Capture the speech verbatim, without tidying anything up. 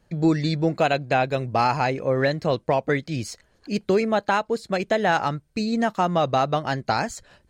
Libo-libong karagdagang bahay o rental properties. Ito'y matapos maitala ang pinakamababang antas